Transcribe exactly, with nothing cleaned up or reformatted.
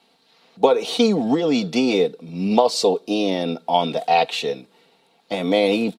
But he really did muscle in on the action. And man, he